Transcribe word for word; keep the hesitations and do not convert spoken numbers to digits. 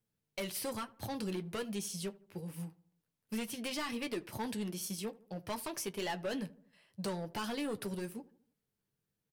Elle saura prendre les bonnes décisions pour vous. Vous est-il déjà arrivé de prendre une décision en pensant que c'était la bonne, d'en parler autour de vous ?